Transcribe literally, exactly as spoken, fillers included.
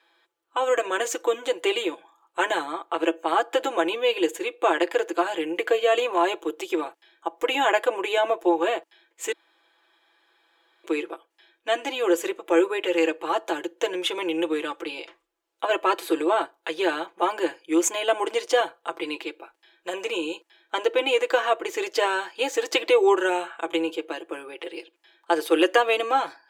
அவரோட மனசு கொஞ்சம் தெளியும். ஆனா அவரை பார்த்ததும் மணிமேகலை சிரிப்பை அடக்கிறதுக்காக ரெண்டு கையாலையும் வாயை பொத்திக்குவா. அப்படியும் அடக்க முடியாம போக போயிருவா. நந்தினியோட சிரிப்பு பழுவேட்டரையரை பார்த்து அடுத்த நிமிஷமே நின்று போயிடும். அப்படியே அவரை பார்த்து சொல்லுவா, ஐயா வாங்க, யோசனை எல்லாம் முடிஞ்சிருச்சா அப்படின்னு கேட்பா. நந்தினி, அந்த பெண்ணு எதுக்காக அப்படி சிரிச்சா, ஏன் சிரிச்சுக்கிட்டே ஓடுறா அப்படின்னு கேட்பாரு பழுவேட்டரையர். அதை சொல்லத்தான் வேணுமா,